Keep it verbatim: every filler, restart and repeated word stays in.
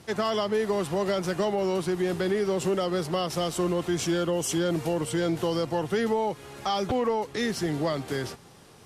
¿Qué tal, amigos? Pónganse cómodos y bienvenidos una vez más a su noticiero cien por ciento deportivo, al puro y sin guantes.